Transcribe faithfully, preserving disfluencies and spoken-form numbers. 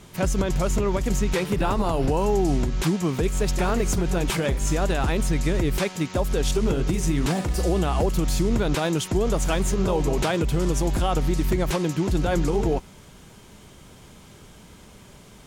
Fährst du mein Personal Wack M C Genki Dama? Wow, du bewegst echt gar nichts mit deinen Tracks. Ja, der einzige Effekt liegt auf der Stimme, die sie rappt. Ohne Autotune werden deine Spuren das reinste No-Go. Deine Töne so gerade wie die Finger von dem Dude in deinem Logo.